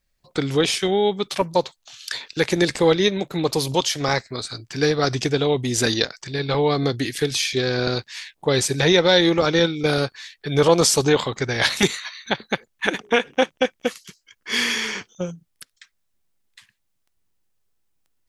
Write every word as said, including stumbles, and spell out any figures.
الوش وبتربطه. لكن الكوالين ممكن ما تظبطش معاك، مثلا تلاقي بعد كده اللي هو بيزيق، تلاقي اللي هو ما بيقفلش آه، كويس، اللي هي بقى يقولوا عليها ال- النيران الصديقة كده يعني.